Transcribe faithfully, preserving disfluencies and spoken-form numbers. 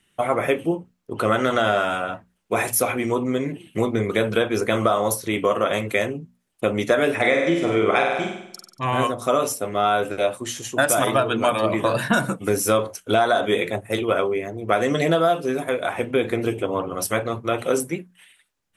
بصراحة بحبه، وكمان انا واحد صاحبي مدمن مدمن بجد راب، اذا كان بقى مصري بره ايا كان، فبيتابع الحاجات دي فبيبعت لي. انا طب اه، خلاص، طب ما اخش اشوف بقى اسمع ايه اللي بقى هو بالمره بيبعته بقى لي ده. خلاص. بالظبط. لا لا، بي- كان حلو قوي يعني. بعدين من هنا بقى ابتديت احب أحب كندريك لامار لما سمعت نوت لايك قصدي.